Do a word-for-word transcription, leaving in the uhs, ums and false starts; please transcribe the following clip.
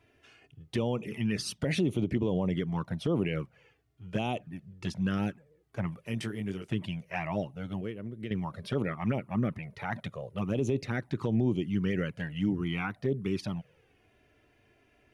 don't, and especially for the people that want to get more conservative, that does not kind of enter into their thinking at all. They're going, wait, I'm getting more conservative. I'm not, I'm not being tactical. No, that is a tactical move that you made right there. You reacted based on